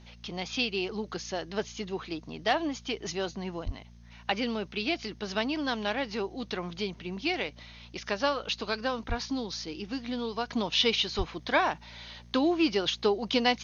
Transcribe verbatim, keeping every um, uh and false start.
киносерии Лукаса двадцатидвухлетней давности «Звездные войны». Один мой приятель позвонил нам на радио утром в день премьеры и сказал, что когда он проснулся и выглянул в окно в шесть часов утра, то увидел, что у кинотеатра